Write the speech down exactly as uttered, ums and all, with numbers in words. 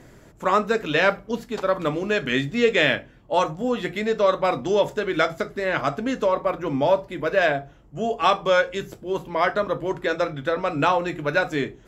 Forensic lab उसकी तरफ नमूने भेज दिए गए हैं और वो यकीनी तौर पर दो हफ्ते भी लग सकते हैं। हतमी तौर पर जो मौत की वजह है वो अब इस पोस्टमार्टम रिपोर्ट के अंदर डिटरमिन ना होने की वजह से